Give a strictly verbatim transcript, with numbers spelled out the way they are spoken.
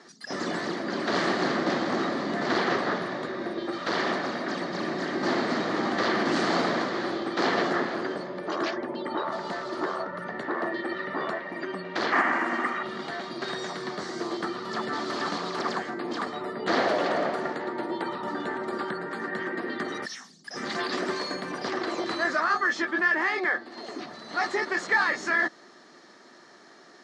There's a hover ship in that hangar! Let's hit the sky, sir!